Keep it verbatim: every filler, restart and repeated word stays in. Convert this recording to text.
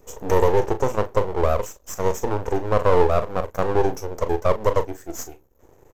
Gairebé totes rectangulars, segueixen un ritme regular marcant l'horitzontalitat de l'edifici.